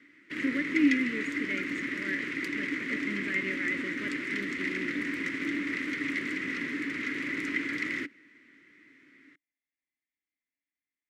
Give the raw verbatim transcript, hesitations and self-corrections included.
So what do you use today to support like if anxiety arises? What tools do you use?